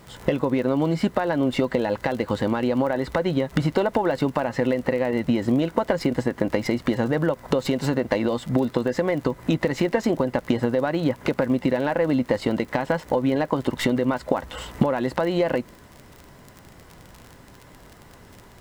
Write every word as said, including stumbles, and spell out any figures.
El gobierno municipal anunció que el alcalde José María Morales Padilla visitó la población para hacer la entrega de diez mil cuatrocientas setenta y seis piezas de bloc, doscientos setenta y dos bultos de cemento y trescientas cincuenta piezas de varilla, que permitirán la rehabilitación de casas o bien la construcción de más cuartos. Morales Padilla reiteró